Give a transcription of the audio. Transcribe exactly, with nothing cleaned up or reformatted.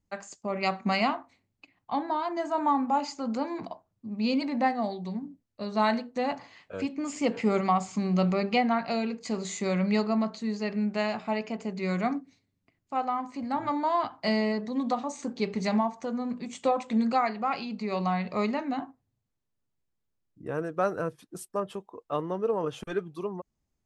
spor yapmaya. Ama ne zaman başladım yeni bir ben oldum. Özellikle Evet. fitness yapıyorum aslında. Böyle genel ağırlık çalışıyorum. Yoga matı üzerinde hareket ediyorum falan filan ama e, bunu daha sık yapacağım. Haftanın üç dört günü galiba iyi diyorlar. Öyle mi? Yani ben e, fitness'tan çok anlamıyorum ama şöyle bir durum var.